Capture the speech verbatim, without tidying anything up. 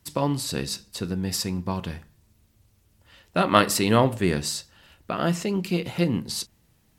responses to the missing body. That might seem obvious, but I think it hints